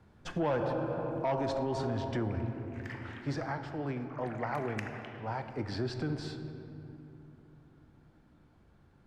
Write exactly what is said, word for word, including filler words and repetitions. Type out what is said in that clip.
That's what August Wilson is doing. He's actually allowing black existence